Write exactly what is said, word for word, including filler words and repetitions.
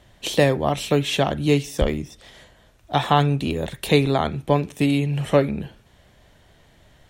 Llew arllwysiad ieithoedd, ehangdir, ceulan, Bontddu, Nhrwyn.